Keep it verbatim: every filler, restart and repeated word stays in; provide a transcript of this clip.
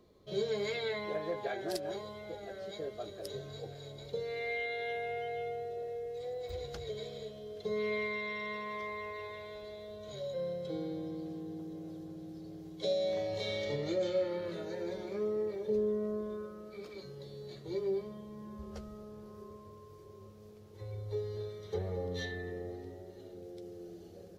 जब जागना ना तो अच्छी तरह बंद कर देना।